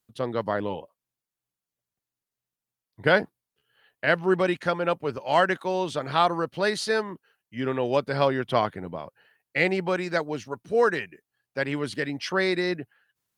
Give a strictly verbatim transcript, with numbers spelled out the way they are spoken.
Tunga Bailoa. Okay? Everybody coming up with articles on how to replace him, you don't know what the hell you're talking about. Anybody that was reported that he was getting traded,